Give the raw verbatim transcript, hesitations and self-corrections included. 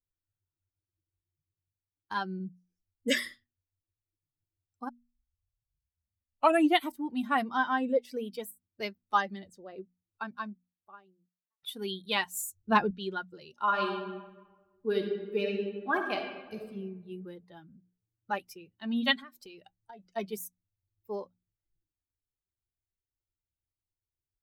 Um, what? Oh no, you don't have to walk me home. I, I literally just live five minutes away. I'm, I'm fine. Actually, yes, that would be lovely. I would really like it if you, you would um like to. I mean, you don't have to. I, I just thought.